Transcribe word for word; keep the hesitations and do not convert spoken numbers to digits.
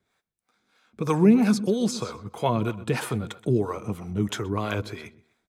But the ring has also acquired a definite aura of notoriety.